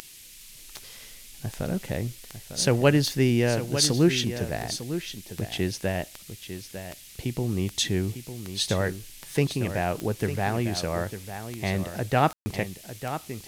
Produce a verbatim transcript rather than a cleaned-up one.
I thought, okay. I thought, so okay. what is the, uh, so the, solution, is the, uh, to that, the solution to that? Which is that, which is that people need to people need start to thinking start about what their values are, their values and are, adopting, te- and adopting